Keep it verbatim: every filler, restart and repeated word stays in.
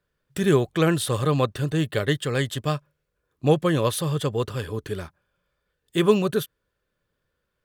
ରାତିରେ ଓକଲାଣ୍ଡ ସହର ମଧ୍ୟ ଦେଇ ଗାଡ଼ି ଚଳାଇ ଯିବା ମୋ ପାଇଁ ଅସହଜ ବୋଧ ହେଉଥିଲା ଏବଂ ମୋତେ